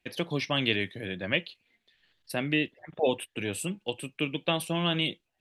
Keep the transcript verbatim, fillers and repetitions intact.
metre koşman gerekiyor demek. Sen bir tempo oturtturuyorsun. Oturtturduktan sonra hani